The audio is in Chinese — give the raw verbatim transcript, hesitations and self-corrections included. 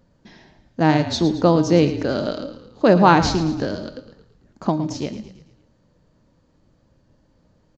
来组构这个绘画性的空间。